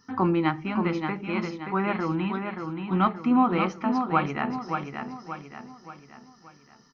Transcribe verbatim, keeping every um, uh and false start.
Una combinación, combinación de especies, de especies puede reunir, puede reunir un óptimo de estas cualidades. cualidades, cualidades, cualidades.